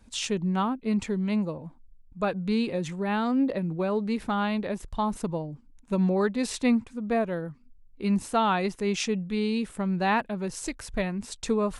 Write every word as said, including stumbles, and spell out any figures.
should not intermingle, but be as round and well-defined as possible. The more distinct the better. In size they should be from that of a sixpence to a